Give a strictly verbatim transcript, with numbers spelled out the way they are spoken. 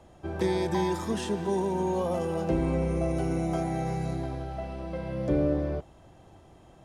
तेरी खुशबू आई।